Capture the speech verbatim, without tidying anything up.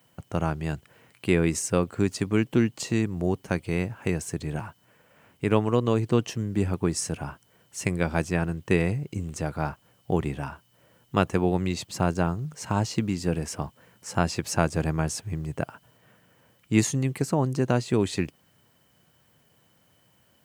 떠나면 깨어있어 그 집을 뚫지 못하게 하였으리라. 이러므로 너희도 준비하고 있으라. 생각하지 않은 때에 인자가 오리라. 마태복음 이십사 장 사십이 절에서 사십사 절의 말씀입니다. 예수님께서 언제 다시 오실